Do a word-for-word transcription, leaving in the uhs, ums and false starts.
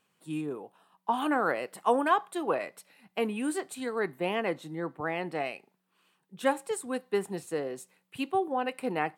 you. Honor it, own up to it, and use it to your advantage in your branding. Just as with businesses, people want to connect